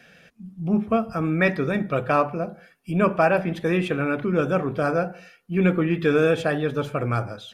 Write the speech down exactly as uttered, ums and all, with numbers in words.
Bufa amb mètode implacable i no para fins que deixa la natura derrotada i una collita de deixalles desfermades.